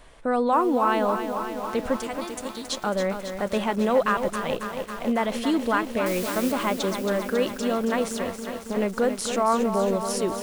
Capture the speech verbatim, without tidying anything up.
For a long while, they pretended to each other that they had no appetite, and that a few blackberries from the hedges were a great deal nicer than a good strong bowl of soup.